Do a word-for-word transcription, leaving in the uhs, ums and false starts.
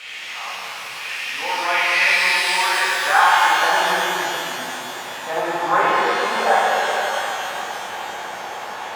Your right hand, O Lord, is vast in all your deeds, and with great respect